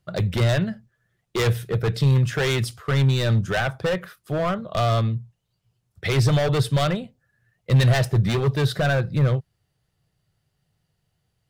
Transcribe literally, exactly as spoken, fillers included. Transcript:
Again, if if a team trades premium draft pick for him, um, pays him all this money, and then has to deal with this kind of, you know,